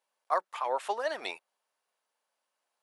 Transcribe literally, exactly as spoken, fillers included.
our powerful enemy.